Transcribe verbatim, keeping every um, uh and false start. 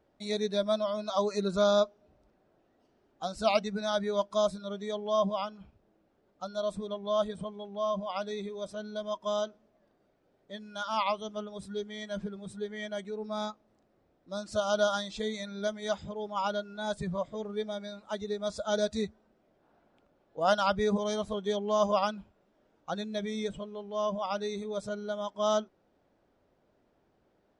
يرد منع أو إلزام. عن سعد بن أبي وقاص رضي الله عنه أن رسول الله صلى الله عليه وسلم قال: إن أعظم المسلمين في المسلمين جرما من سأل عن شيء لم يحرم على الناس فحرم من أجل مسألته. وعن أبي هريرة رضي الله عنه عن النبي صلى الله عليه وسلم قال: